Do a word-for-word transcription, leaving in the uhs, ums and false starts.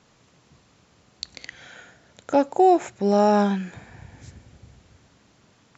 каков план